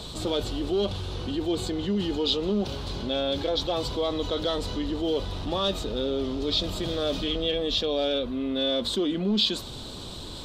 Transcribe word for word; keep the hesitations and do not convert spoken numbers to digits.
Его, его семью, его жену, э, гражданскую Анну Каганскую, его мать, э, очень сильно перенервничала, э, все имущество.